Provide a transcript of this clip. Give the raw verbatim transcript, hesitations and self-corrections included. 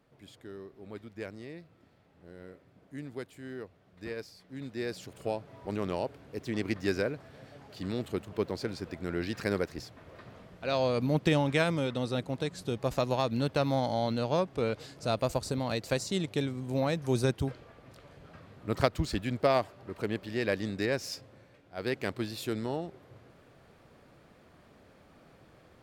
Puisqu'au mois d'août dernier, euh, une voiture D S, une D S sur trois vendue en Europe était une hybride diesel qui montre tout le potentiel de cette technologie très novatrice. Alors, euh, monter en gamme dans un contexte pas favorable, notamment en Europe, euh, ça ne va pas forcément être facile. Quels vont être vos atouts ? Notre atout, c'est d'une part, le premier pilier, la ligne D S, avec un positionnement